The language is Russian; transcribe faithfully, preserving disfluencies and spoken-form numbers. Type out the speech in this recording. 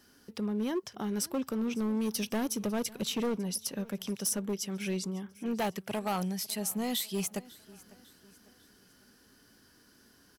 Это момент, насколько нужно уметь ждать и давать очередность каким-то событиям в жизни. Да, ты права. У нас сейчас, знаешь, есть так...